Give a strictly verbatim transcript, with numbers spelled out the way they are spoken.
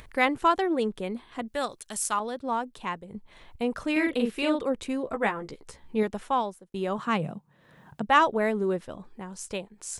Grandfather Lincoln had built a solid log cabin and cleared a field or two around it near the falls of the Ohio, about where Louisville now stands.